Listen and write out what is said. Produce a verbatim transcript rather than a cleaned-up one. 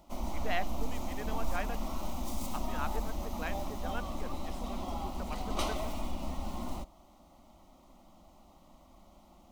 এটা একদমই মেনে নেওয়া যায় না। আপনি আগে থাকতে ক্লায়েন্টকে জানাননি কেন যে সময় মতো কোডটা পাঠাতে পারবেন না?